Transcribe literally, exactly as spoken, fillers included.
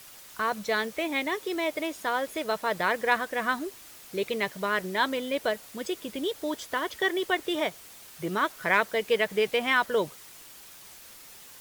आप जानते हैं ना कि मैं इतने साल से वफादार ग्राहक रहा हूँ, लेकिन अखबार न मिलने पर मुझे कितनी पूछताछ करनी पड़ती है। दिमाग खराब करके रख देते हैं आप लोग।